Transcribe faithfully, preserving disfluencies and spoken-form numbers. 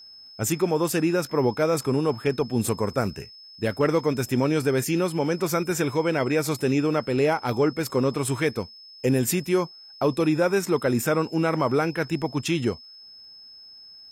así como dos heridas provocadas con un objeto punzocortante. De acuerdo con testimonios de vecinos, momentos antes el joven habría sostenido una pelea a golpes con otro sujeto. En el sitio, autoridades localizaron un arma blanca tipo cuchillo,